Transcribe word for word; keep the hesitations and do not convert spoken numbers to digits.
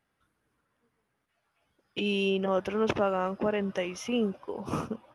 Y nosotros nos pagaban cuarenta y cinco.